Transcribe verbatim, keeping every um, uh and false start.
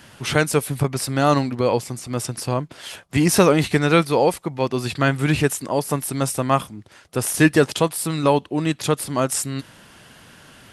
Du scheinst ja auf jeden Fall ein bisschen mehr Ahnung über Auslandssemestern zu haben. Wie ist das eigentlich generell so aufgebaut? Also ich meine, würde ich jetzt ein Auslandssemester machen, das zählt ja trotzdem laut Uni trotzdem als ein